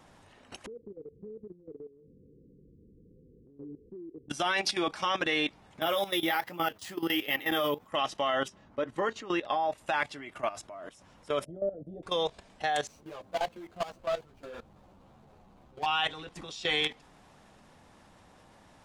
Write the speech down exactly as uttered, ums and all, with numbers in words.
Designed to accommodate not only Yakima, Thule, and Inno crossbars, but virtually all factory crossbars. So if your vehicle has, you know, factory crossbars which are wide, elliptical shaped,